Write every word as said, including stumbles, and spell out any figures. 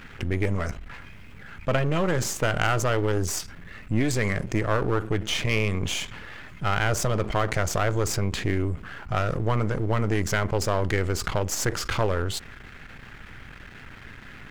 to begin with. But I noticed that as I was using it, the artwork would change. Uh, as some of the podcasts I've listened to, uh, one of the one of the examples I'll give is called Six Colors.